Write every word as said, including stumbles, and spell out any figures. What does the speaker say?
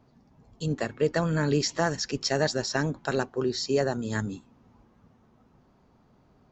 Interpreta una llista d'esquitxades de sang per la policia de Miami.